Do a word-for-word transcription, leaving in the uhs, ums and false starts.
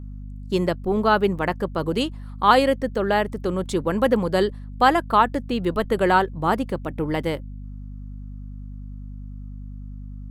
இந்தப் பூங்காவின் வடக்குப் பகுதி ஆயிரத்து தொள்ளாயிரத்து தொண்ணூற்றி ஒன்பது முதல் பல காட்டுத்தீ விபத்துகளால் பாதிக்கப்பட்டுள்ளது.